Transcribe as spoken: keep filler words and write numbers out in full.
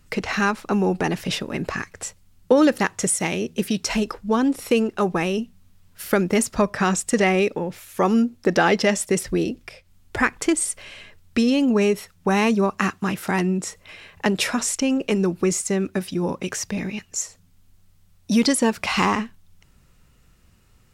could have a more beneficial impact. All of that to say, if you take one thing away from this podcast today or from the digest this week, practice being with where you're at, my friend, and trusting in the wisdom of your experience. You deserve care.